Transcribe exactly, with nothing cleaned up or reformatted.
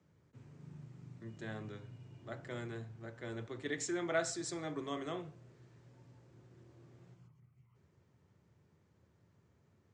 Entendo. Bacana, bacana. Pô, eu queria que você lembrasse, você não lembra o nome, não?